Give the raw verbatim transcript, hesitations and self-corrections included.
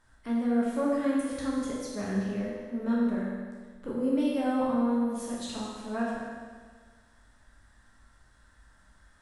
And there are four kinds of tomtits round here, remember, but we may go on with such talk forever.